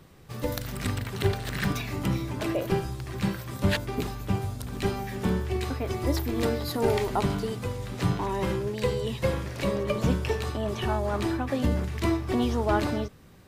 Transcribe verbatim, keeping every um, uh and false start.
Okay. Okay, so this video is just a little update on me and music and how I'm probably gonna use a lot of music.